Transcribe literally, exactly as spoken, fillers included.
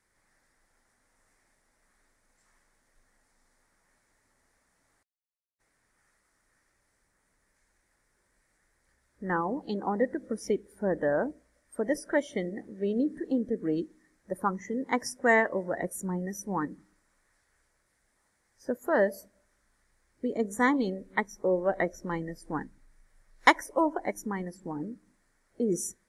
Now, in order to proceed further, for this question, we need to integrate the function x squared over x minus one. So first, we examine x over x minus one. X over x minus one is